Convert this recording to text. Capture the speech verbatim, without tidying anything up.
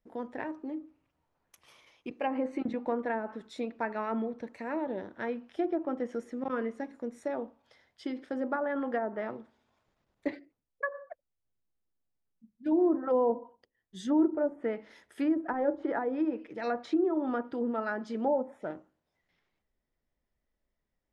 o contrato, né? E para rescindir o contrato tinha que pagar uma multa cara. Aí o que que aconteceu, Simone? Sabe o que aconteceu? Tive que fazer balé no lugar dela. Juro, juro pra você. Fiz, aí, eu, ti- aí ela tinha uma turma lá de moça.